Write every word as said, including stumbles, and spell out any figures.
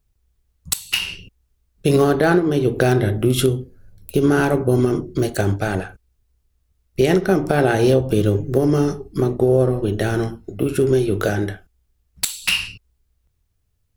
Pingo dano me Uganda ducu gimaro boma me Kampala. Pien Kampala aye obedo boma ma guro wi dano ducu me Uganda.